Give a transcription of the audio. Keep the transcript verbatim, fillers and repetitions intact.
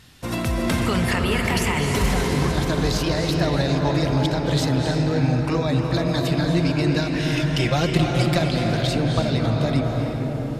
Con Javier Casal. Buenas tardes. Y a esta hora el gobierno está presentando en Moncloa el Plan Nacional de Vivienda, que va a triplicar la inversión para levantar y